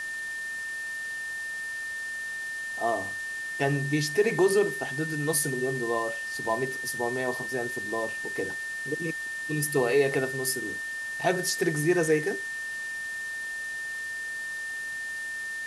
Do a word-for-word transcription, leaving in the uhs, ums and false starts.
اه، كان بيشتري جزر في حدود النص مليون دولار، سبعمية سبعمية وخمسين الف دولار وكده. جزر تكون استوائيه كده في نص ال... تحب تشتري جزيره زي كده؟